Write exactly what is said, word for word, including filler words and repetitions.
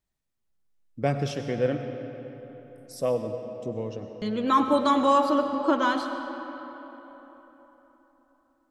Ben teşekkür ederim. Sağ olun Tuğba Hocam. Lübnan Pod'dan bu haftalık bu kadar.